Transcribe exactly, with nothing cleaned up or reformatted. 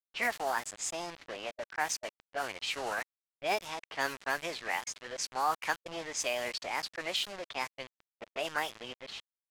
Careful as a sand flea at the prospect of going ashore, Ned had come from his rest with a small company of the sailors to ask permission of the captain that they might leave the ship.